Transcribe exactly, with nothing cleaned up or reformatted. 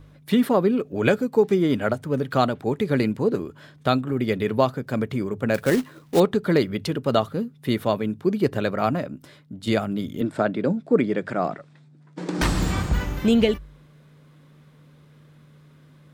ஃபீஃபாவில் உலகக்கோப்பையை நடத்துவதற்கான போட்டிகளின் போது தங்களுடைய நிர்வாக கமிட்டி உறுப்பினர்கள் ஓட்டுகளை விற்றிருப்பதாக ஃபீஃபாவின் புதிய தலைவரான ஜியான்னி இன்ஃபான்டினோ கூறியிருக்கிறார். நீங்கள்